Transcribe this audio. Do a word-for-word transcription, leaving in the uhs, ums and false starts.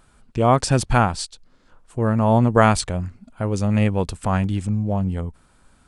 The ox has passed, for in all Nebraska I was unable to find even one yoke.